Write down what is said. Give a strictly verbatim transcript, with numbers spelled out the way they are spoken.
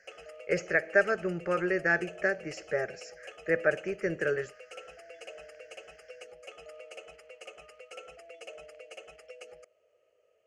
Es tractava d'un poble d'hàbitat dispers, repartit entre les